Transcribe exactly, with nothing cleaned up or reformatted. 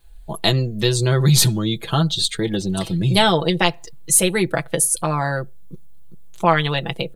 Well, and there's no reason why you can't just treat it as another meal. No, in fact, savory breakfasts are far and away my favorite.